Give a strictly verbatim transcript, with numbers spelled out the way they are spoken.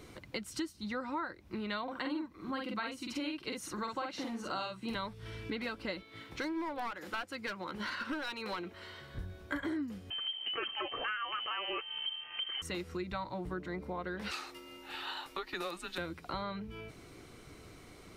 it's just your heart, you know? Any, like, advice you take, it's reflections of, you know, maybe, okay, drink more water. That's a good one for anyone. Safely, don't over drink water. Okay, that was a joke. Um...